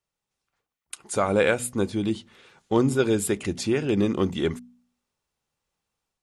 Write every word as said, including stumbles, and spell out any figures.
Zuallererst natürlich unsere Sekretärinnen und die Empfänger